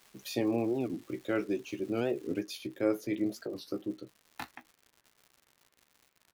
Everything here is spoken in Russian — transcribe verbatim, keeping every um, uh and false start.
всему миру при каждой очередной ратификации Римского статута.